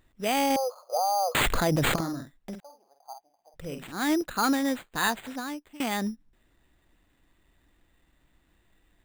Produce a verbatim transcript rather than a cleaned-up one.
Yes, yes, cried the farmer, as though he were talking to the pig. I'm coming as fast as I can.